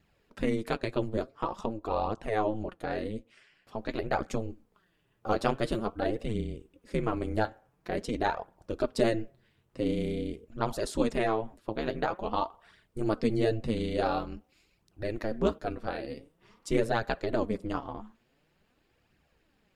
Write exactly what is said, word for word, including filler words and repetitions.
Khi các cái công việc họ không có theo một cái phong cách lãnh đạo chung. Ở trong cái trường hợp đấy thì khi mà mình nhận cái chỉ đạo từ cấp trên thì Long sẽ xuôi theo phong cách lãnh đạo của họ. Nhưng mà tuy nhiên thì uh, đến cái bước cần phải chia ra các cái đầu việc nhỏ